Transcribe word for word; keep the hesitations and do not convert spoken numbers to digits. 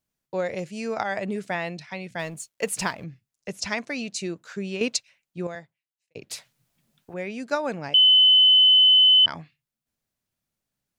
or if you are a new friend, hi new friends, it's time. It's time for you to create your fate. Where you go in life now.